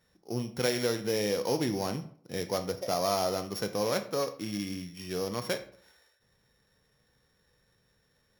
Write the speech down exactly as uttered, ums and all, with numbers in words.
un trailer de Obi-Wan eh, cuando estaba dándose todo esto y yo no sé.